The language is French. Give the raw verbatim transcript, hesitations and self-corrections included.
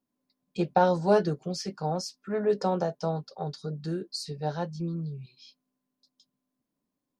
Et par voie de conséquence, plus le temps d'attente entre deux se verra diminué.